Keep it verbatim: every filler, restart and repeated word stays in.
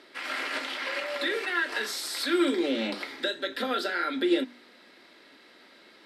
Do not assume that because I'm being